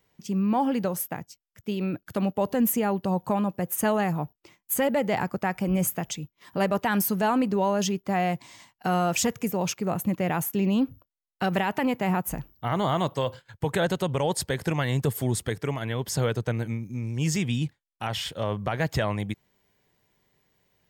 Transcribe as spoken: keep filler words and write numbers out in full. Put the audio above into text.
ti mohli dostať k, tým, k tomu potenciálu toho konope celého. cé bé dé ako také nestačí, lebo tam sú veľmi dôležité uh, všetky zložky vlastne tej rastliny, vrátane té há cé. Áno, áno, to, pokiaľ je toto broad spektrum a nie je to full spektrum a neobsahuje to ten mizivý až uh, bagateľný